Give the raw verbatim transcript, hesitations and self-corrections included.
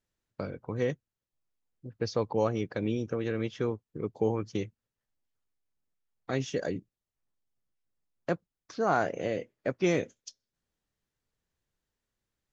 para correr. O pessoal corre e caminha, então geralmente eu, eu corro aqui. Mas aí, é, sei lá, é, é porque